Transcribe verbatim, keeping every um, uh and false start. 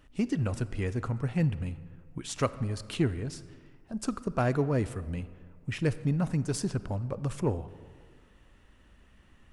He did not appear to comprehend me, which struck me as curious, and took the bag away from me, which left me nothing to sit upon but the floor.